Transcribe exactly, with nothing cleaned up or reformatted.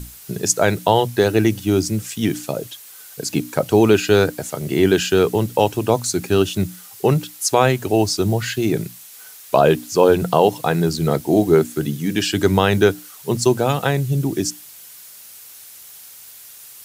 ist ein Ort der religiösen Vielfalt. Es gibt katholische, evangelische und orthodoxe Kirchen und zwei große Moscheen. Bald sollen auch eine Synagoge für die jüdische Gemeinde und sogar ein Hinduist